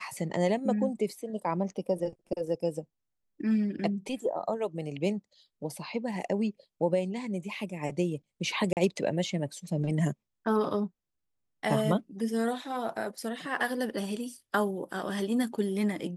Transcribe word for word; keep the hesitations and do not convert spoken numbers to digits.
احسن، انا لما مم. كنت في سنك عملت كذا كذا كذا. مم. مم. ابتدي اقرب من البنت وصاحبها قوي، وبين لها ان دي حاجه عاديه مش حاجه عيب تبقى ماشيه مكسوفه منها. اه اه آه، فاهمه. بصراحة آه، بصراحة أغلب الأهالي أو أو أهالينا كلنا